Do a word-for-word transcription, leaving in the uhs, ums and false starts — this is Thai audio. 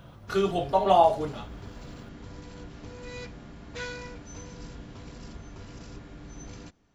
คือผมต้องรอคุณเหรอ